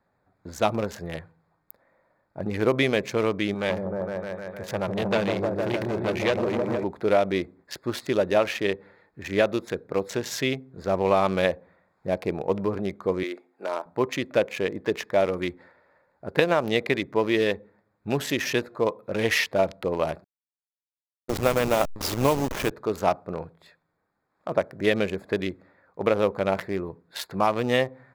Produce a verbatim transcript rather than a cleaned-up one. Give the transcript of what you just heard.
zamrzne. A nech robíme, čo robíme, keď sa nám nedarí zvyknúť na žiadnu inú, ktorá by spustila ďalšie žiaduce procesy, zavoláme nejakému odborníkovi na počítače, ITčkárovi a ten nám niekedy povie, musíš všetko reštartovať. To znamená znovu všetko zapnúť. A tak vieme, že vtedy obrazovka na chvíľu stmavne